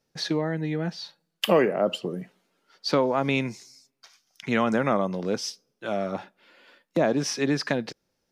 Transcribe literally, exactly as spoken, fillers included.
who are in the U S? Oh, yeah, absolutely. So, I mean, you know, and they're not on the list. Uh, yeah, it is, it is kind of